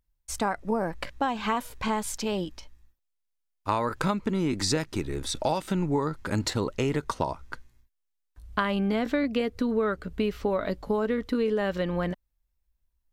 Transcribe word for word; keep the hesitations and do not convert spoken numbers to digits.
Start work by half past eight. Our company executives often work until eight o'clock. I never get to work before a quarter to eleven when